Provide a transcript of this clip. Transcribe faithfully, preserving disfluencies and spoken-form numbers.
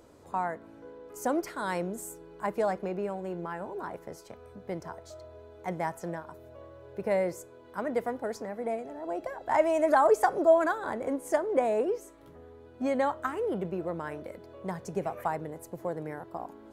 part. Sometimes I feel like maybe only my own life has been touched, and that's enough, because I'm a different person every day that I wake up. I mean, there's always something going on, and some days, you know, I need to be reminded not to give up five minutes before the miracle.